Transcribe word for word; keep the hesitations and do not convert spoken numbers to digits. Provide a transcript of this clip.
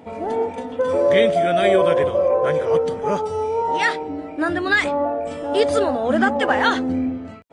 元気がないようだけど何かあったのか？いや、なんでもない。いつもの俺だってばよ。